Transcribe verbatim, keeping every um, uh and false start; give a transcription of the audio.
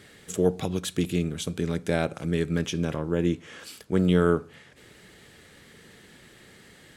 for public speaking or something like that. I may have mentioned that already. When you're